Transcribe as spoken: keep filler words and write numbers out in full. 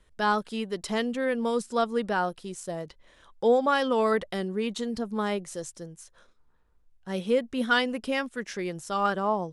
Balki, the tender and most lovely Balki, said, O my lord and regent of my existence, I hid behind the camphor tree and saw it all.